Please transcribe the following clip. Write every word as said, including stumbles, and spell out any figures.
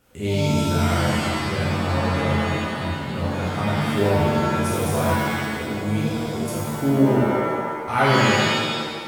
应来然后然后他说 it's like we it's a cool irony